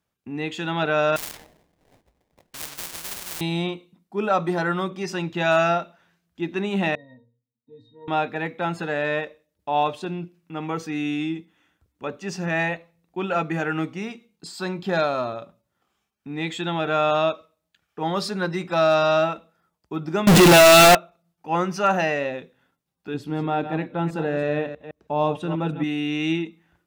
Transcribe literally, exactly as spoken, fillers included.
Next हमारा कुल अभ्यारण्यों की संख्या कितनी है? तो इसमें हमारा करेक्ट आंसर है ऑप्शन नंबर सी पच्चीस है कुल अभ्यारण्यों की संख्या। नेक्स्ट हमारा टोंस नदी का उद्गम जिला कौन सा है? तो इसमें हमारा करेक्ट आंसर है ऑप्शन नंबर बी